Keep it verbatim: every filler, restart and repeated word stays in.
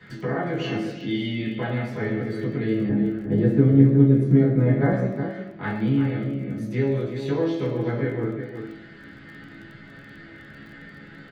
справившись и поняв свои преступления. Если у них будет смертная казнь, они сделают все, чтобы, во-первых,